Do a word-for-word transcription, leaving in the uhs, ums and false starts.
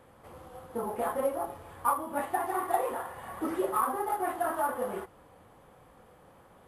तो वो क्या करेगा? अब वो भ्रष्टाचार करेगा, उसकी आदत है भ्रष्टाचार करने।